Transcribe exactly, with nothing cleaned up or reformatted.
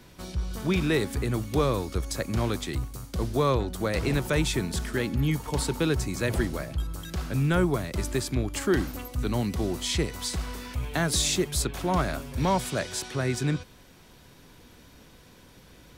We live in a world of technology, a world where innovations create new possibilities everywhere. And nowhere is this more true than on board ships. As ship supplier, Marflex plays an important